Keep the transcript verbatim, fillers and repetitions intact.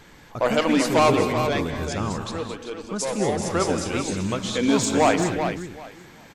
Our Heavenly Father, we thank you as ours, must feel privileges in a much in this life.